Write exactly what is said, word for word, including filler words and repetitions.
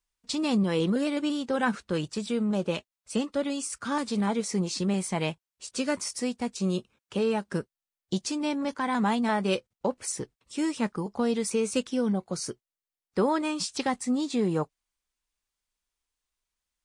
いちねんの エムエルビー ドラフトいち巡目でセントルイスカージナルスに指名され、しちがつついたちに契約。いちねんめからマイナーでオプスきゅうひゃくを超える成績を残す。同年しちがつにじゅうよっか。